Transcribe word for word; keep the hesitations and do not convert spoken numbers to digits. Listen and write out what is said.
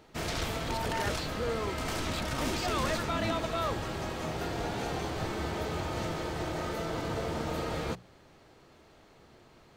That's true. Here we go, everybody on the boat!